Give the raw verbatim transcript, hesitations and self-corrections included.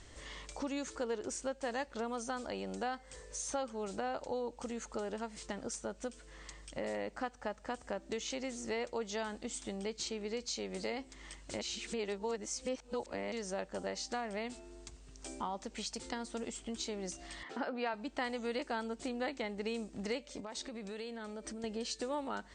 Kuru yufkaları ıslatarak Ramazan ayında sahurda o kuru yufkaları hafiften ıslatıp e, kat kat kat kat döşeriz ve ocağın üstünde çevire çevire e, arkadaşlar ve altı piştikten sonra üstünü çeviririz. Ya bir tane börek anlatayım derken direkt, direkt başka bir böreğin anlatımına geçtim ama